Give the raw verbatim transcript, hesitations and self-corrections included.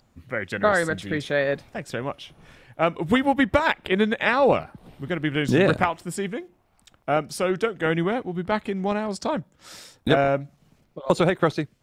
Very generous. Very much indeed. Appreciated. Thanks very much. Um, we will be back in an hour. We're going to be doing some yeah. rip outs this evening. Um, so don't go anywhere. We'll be back in one hour's time. Yep. Um, also, hey, Krusty.